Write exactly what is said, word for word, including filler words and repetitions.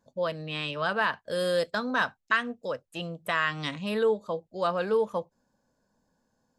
คนไงว่าแบบเออต้องแบบตั้งกฎจริงจังอ่ะให้ลูกเขากลัวเพราะลูกเขา